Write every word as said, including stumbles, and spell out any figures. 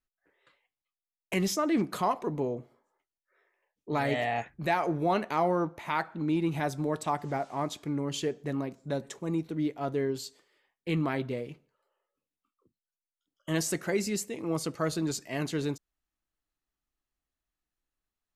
And it's not even comparable. Like yeah. that one hour packed meeting has more talk about entrepreneurship than like the twenty-three others in my day. And it's the craziest thing once a person just answers into